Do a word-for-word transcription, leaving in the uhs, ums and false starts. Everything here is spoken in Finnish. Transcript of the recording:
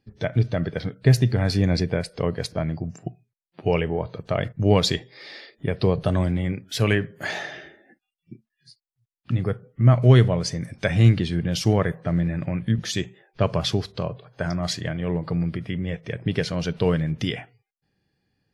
nyt tämän pitäisi, kestiköhän siinä sitä sitten oikeastaan niin kuin puoli vuotta tai vuosi. Ja tuota noin, niin se oli, niin kuin, että mä oivalsin, että henkisyyden suorittaminen on yksi tapa suhtautua tähän asiaan, jolloin mun piti miettiä, että mikä se on se toinen tie.